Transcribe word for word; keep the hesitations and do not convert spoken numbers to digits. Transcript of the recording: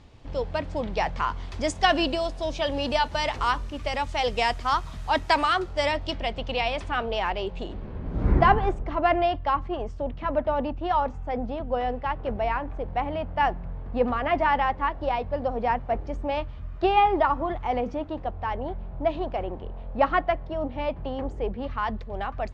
के ऊपर फूट गया था, जिसका वीडियो सोशल मीडिया पर आग की तरह फैल गया था और तमाम तरह की प्रतिक्रियाएं सामने आ रही थी। तब इस खबर ने काफी सुर्खियां बटोरी थी और संजीव गोयनका के बयान से पहले तक ये माना जा रहा था कि आईपीएल दो हज़ार पच्चीस में केएल राहुल एलएसजी की कप्तानी नहीं करेंगे, यहाँ तक कि उन्हें टीम से भी हाथ धोना पड़